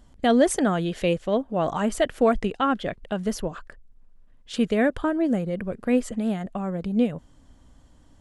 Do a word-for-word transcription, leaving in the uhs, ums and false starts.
Now listen, all ye faithful, while I set forth the object of this walk." She thereupon related what Grace and Anne already knew.